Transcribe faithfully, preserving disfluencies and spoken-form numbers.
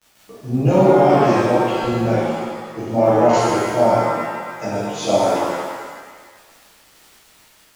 No idea what to do next with my rusty fire and outside.